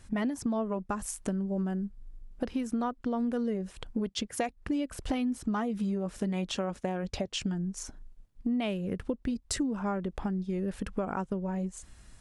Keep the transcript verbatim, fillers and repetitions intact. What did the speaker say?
Man is more robust than woman, but he is not longer lived, which exactly explains my view of the nature of their attachments. Nay, it would be too hard upon you if it were otherwise.